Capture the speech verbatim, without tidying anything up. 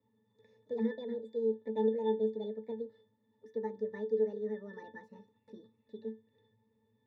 तो यहाँ पे अब हम इसकी परपेंडिकुलर एंड बेस की वैल्यू पुट कर दी। उसके बाद जो y की जो वैल्यू है वो हमारे पास है थ्री, ठीक है।